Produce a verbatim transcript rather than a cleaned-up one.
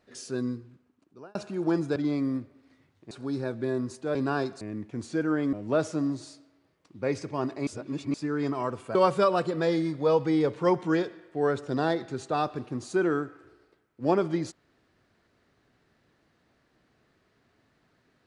And the last few Wednesdays being, we have been studying nights and considering lessons based upon ancient Syrian artifacts. So I felt like it may well be appropriate for us tonight to stop and consider one of these.